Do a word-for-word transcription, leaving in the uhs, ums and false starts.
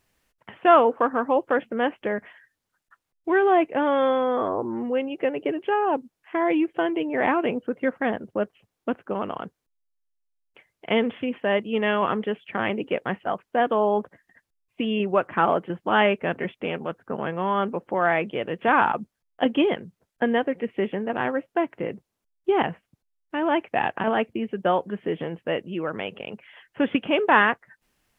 So for her whole first semester, we're like, um, when are you going to get a job? How are you funding your outings with your friends? What's what's going on? And she said, you know, I'm just trying to get myself settled, see what college is like, understand what's going on before I get a job. Again, another decision that I respected. Yes, I like that. I like these adult decisions that you are making. So she came back